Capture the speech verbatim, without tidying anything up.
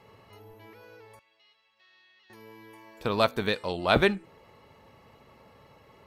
To the left of it, eleven.